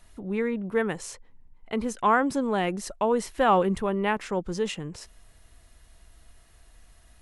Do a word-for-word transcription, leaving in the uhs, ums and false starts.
wearied grimace, and his arms and legs always fell into unnatural positions.